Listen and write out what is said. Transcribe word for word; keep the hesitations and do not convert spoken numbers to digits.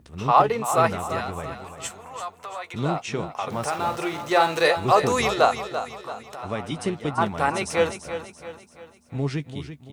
ಹಾಡಿನ ಸಾಹಿತ್ಯ Ну чё, ಅರ್ಥನಾದ್ರೂ ಇದ್ಯಾ ಅಂದ್ರೆ ಅದು ಇಲ್ಲ. Водитель поднимается. Мужики.